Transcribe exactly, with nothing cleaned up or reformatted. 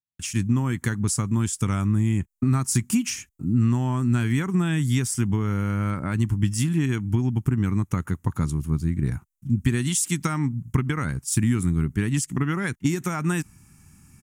очередной, как бы, с одной стороны, наци-кич, но, наверное, если бы они победили, было бы примерно так, как показывают в этой игре. Периодически там пробирает, серьезно говорю, периодически пробирает. И это одна из